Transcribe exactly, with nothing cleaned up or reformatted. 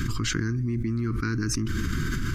خوشایند میبینی و بعد از این